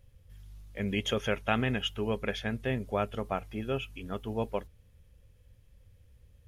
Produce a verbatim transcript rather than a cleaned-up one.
En dicho certamen estuvo presente en cuatro partidos y no tuvo portería.